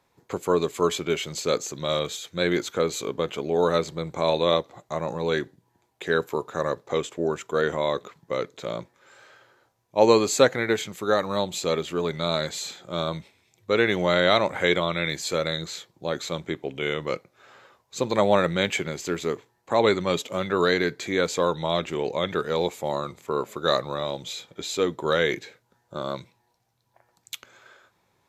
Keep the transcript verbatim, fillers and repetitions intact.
prefer the first edition sets the most. Maybe it's because a bunch of lore hasn't been piled up. I don't really care for kind of post-wars Greyhawk, but um, although the second edition Forgotten Realms set is really nice. Um, but anyway, I don't hate on any settings like some people do, but something I wanted to mention is there's a probably the most underrated T S R module under Illitharn for Forgotten Realms. It's so great. Um,